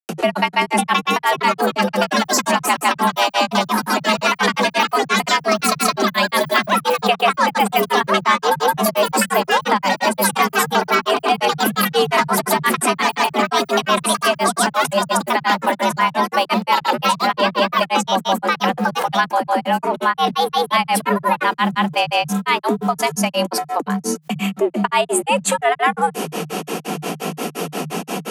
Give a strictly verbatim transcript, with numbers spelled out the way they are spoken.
Seguimos con más. País de hecho,